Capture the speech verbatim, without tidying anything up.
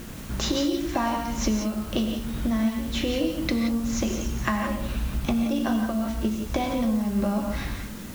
T five zero eight nine three two six I and date of birth is ten November